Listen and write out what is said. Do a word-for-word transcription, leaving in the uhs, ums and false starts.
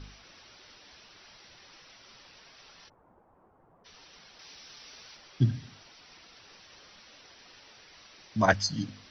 垃圾。